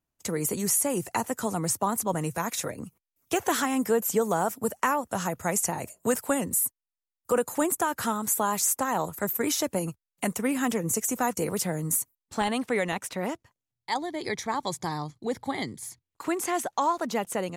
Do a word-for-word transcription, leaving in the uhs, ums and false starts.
Factories that use safe, ethical, and responsible manufacturing. Get the high-end goods you'll love without the high price tag with Quince. Go to quince.com slash style for free shipping and three sixty-five day returns. Planning for your next trip? Elevate your travel style with Quince. Quince has all the jet-setting